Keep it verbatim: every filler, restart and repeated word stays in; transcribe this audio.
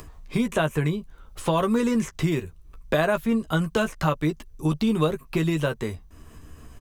ही चाचणी फॉर्मेलिन स्थिर, पॅराफिन अंतःस्थापित ऊतींवर केली जाते.